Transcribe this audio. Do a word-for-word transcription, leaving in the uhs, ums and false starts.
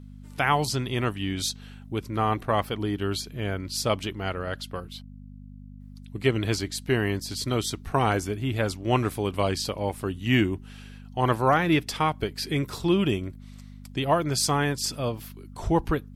thousand interviews with nonprofit leaders and subject matter experts. Well, given his experience, it's no surprise that he has wonderful advice to offer you on a variety of topics, including the art and the science of corporate